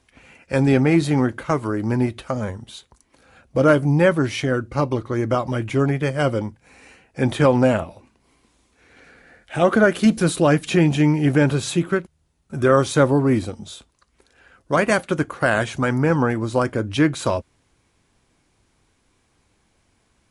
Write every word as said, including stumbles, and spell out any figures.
and the amazing recovery many times, but I've never shared publicly about my journey to heaven until now. How could I keep this life-changing event a secret? There are several reasons. Right after the crash, my memory was like a jigsaw